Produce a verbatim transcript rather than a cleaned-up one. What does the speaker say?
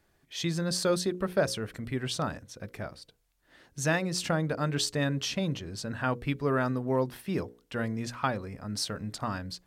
She's an associate professor of computer science at KAUST. Zhang is trying to understand changes in how people around the world feel during these highly uncertain times